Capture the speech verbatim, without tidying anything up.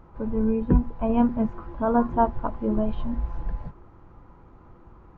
For the region's aim is Kuthalata populations.